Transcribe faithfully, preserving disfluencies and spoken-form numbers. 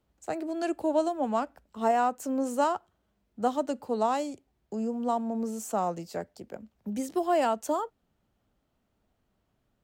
Sanki bunları kovalamamak hayatımıza daha da kolay uyumlanmamızı sağlayacak gibi. Biz bu hayata